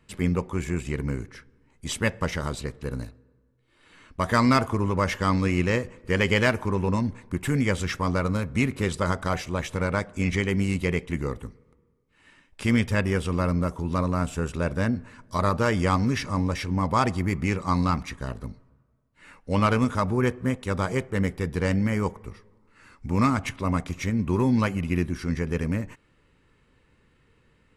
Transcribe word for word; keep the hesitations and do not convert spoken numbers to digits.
bin dokuz yüz yirmi üç İsmet Paşa Hazretlerine. Bakanlar Kurulu Başkanlığı ile Delegeler Kurulu'nun bütün yazışmalarını bir kez daha karşılaştırarak incelemeyi gerekli gördüm. Kimi tel yazılarında kullanılan sözlerden arada yanlış anlaşılma var gibi bir anlam çıkardım. Onarımı kabul etmek ya da etmemekte direnme yoktur. Bunu açıklamak için durumla ilgili düşüncelerimi